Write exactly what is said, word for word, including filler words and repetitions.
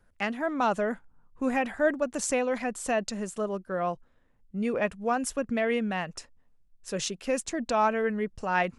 and her mother, who had heard what the sailor had said to his little girl, knew at once what Mary meant, so she kissed her daughter and replied,